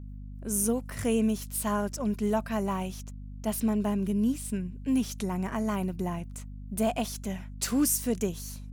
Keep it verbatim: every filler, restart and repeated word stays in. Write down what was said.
So cremig, zart und locker leicht, dass man beim Genießen nicht lange alleine bleibt. Der echte Tu's für dich.